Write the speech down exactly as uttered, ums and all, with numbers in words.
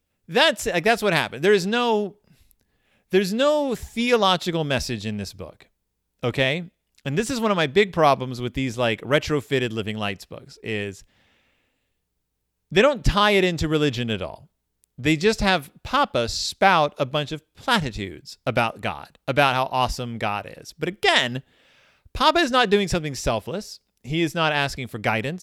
That's like, that's what happened. There is no, there's no theological message in this book, okay? And this is one of my big problems with these like retrofitted Living Lights books is they don't tie it into religion at all. They just have Papa spout a bunch of platitudes about God, about how awesome God is. But again, Papa is not doing something selfless. He is not asking for guidance.